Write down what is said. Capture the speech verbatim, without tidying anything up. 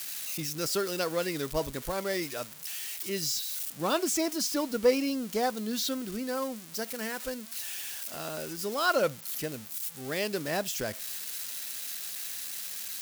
He's certainly not running in the Republican primary. Uh, is Ron DeSantis still debating Gavin Newsom? Do we know? Is that going to happen? Uh, there's a lot of kind of random abstract